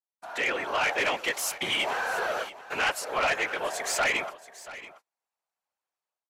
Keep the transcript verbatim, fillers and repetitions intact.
daily life. They don't get speed. And that's what I think the most exciting, most exciting.